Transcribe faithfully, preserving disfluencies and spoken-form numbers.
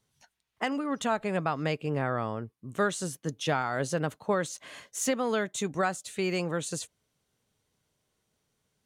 And we were talking about making our own versus the jars. And of course, similar to breastfeeding versus